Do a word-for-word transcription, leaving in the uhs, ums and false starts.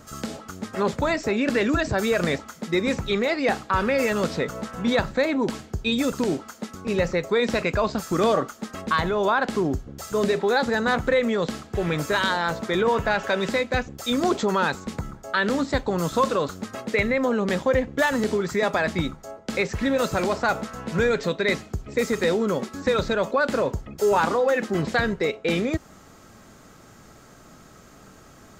Nos puedes seguir de lunes a viernes, de diez y media a medianoche, vía Facebook y YouTube. Y la secuencia que causa furor, Aló Bartu, donde podrás ganar premios como entradas, pelotas, camisetas y mucho más. Anuncia con nosotros, tenemos los mejores planes de publicidad para ti. Escríbenos al WhatsApp nueve ocho tres, seis siete uno, cero cero cuatro o arroba el punzante en Instagram.